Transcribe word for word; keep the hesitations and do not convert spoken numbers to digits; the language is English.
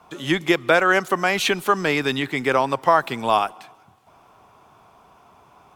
You get better information from me than you can get on the parking lot.